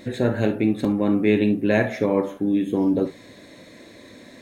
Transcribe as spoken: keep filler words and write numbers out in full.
Adults are helping someone wearing black shorts who is on the